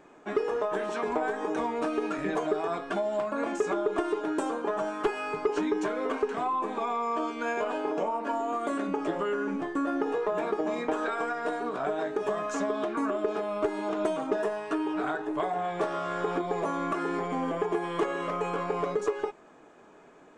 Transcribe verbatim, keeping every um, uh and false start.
There's a man going in that morning sun. She took Colin and warm and give her. Let me die like fox on the run, like fox.